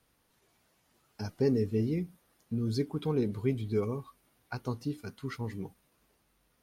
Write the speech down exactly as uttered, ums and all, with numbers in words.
À peine éveillés, nous écoutons les bruits du dehors, attentifs à tout changement.